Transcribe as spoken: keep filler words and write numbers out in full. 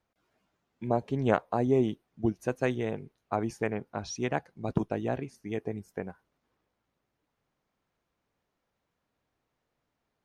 Makina haiei bultzatzaileen abizenen hasierak batuta jarri zieten izena.